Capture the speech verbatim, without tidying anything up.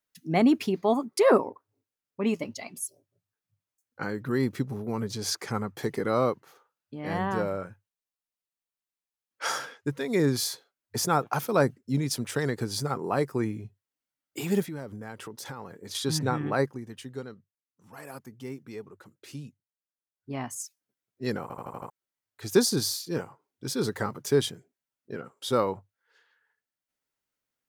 many people do. What do you think, James? I agree. People want to just kind of pick it up. Yeah. And uh, the thing is, it's not, I feel like you need some training because it's not likely, even if you have natural talent, it's just mm-hmm. not likely that you're going to right out the gate be able to compete. Yes. You know, because this is, you know, this is a competition, you know, so